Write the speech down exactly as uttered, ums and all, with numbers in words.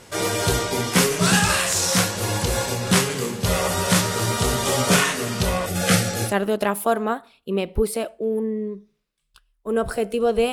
De otra forma y me puse un, un objetivo de